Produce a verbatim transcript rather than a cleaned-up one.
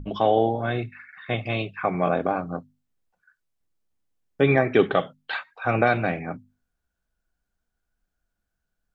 เขาให้ให้ให้ทำอะไรบ้างครับเป็นงานเกี่ยวกับทางด้านไหนครับ